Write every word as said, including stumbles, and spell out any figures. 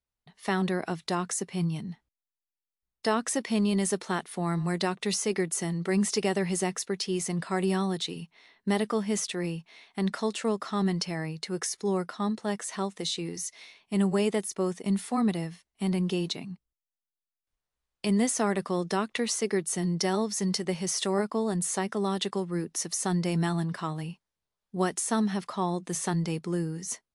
founder of Doc's Opinion. Doc's Opinion is a platform where Doctor Sigurdsson brings together his expertise in cardiology, medical history, and cultural commentary to explore complex health issues in a way that's both informative and engaging. In this article, Doctor Sigurdsson delves into the historical and psychological roots of Sunday melancholy, what some have called the Sunday blues.